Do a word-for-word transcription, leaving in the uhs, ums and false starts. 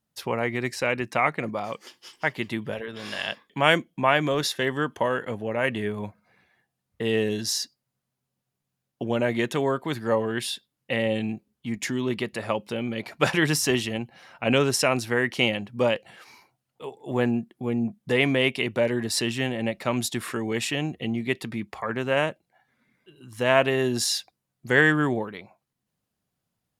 It's what I get excited talking about. I could do better than that. My my most favorite part of what I do is when I get to work with growers and you truly get to help them make a better decision. I know this sounds very canned, but when when they make a better decision and it comes to fruition and you get to be part of that, that is very rewarding.